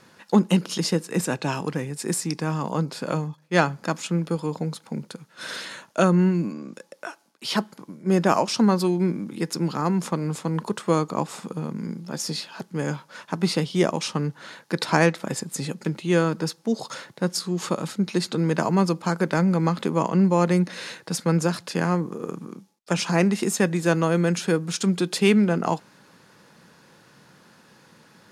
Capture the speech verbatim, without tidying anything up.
Und endlich, jetzt ist er da oder jetzt ist sie da und äh, ja, gab schon Berührungspunkte. Ähm, ich habe mir da auch schon mal so jetzt im Rahmen von, von Good Work auf, ähm, weiß ich, hatten wir, habe ich ja hier auch schon geteilt, weiß jetzt nicht, ob mit dir das Buch dazu veröffentlicht und mir da auch mal so ein paar Gedanken gemacht über Onboarding, dass man sagt, ja, äh, wahrscheinlich ist ja dieser neue Mensch für bestimmte Themen dann auch